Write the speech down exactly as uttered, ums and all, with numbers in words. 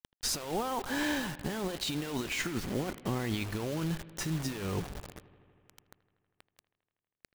So, well, now that you know the truth, what are you going to do?